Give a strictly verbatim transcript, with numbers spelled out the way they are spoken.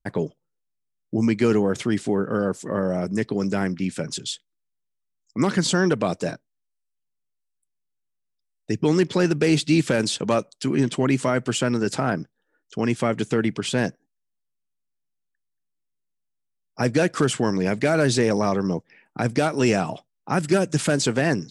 tackle when we go to our three, four, or our, our uh, nickel and dime defenses. I'm not concerned about that. They only play the base defense about twenty-five percent of the time, twenty-five to thirty percent. I've got Chris Wormley. I've got Isaiah Loudermilk. I've got Leal. I've got defensive ends.